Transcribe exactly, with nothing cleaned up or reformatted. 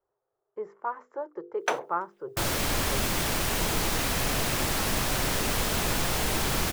It's faster to take the bus to